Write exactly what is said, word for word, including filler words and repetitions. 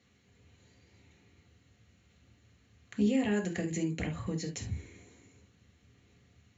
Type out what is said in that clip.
я рада как день проходит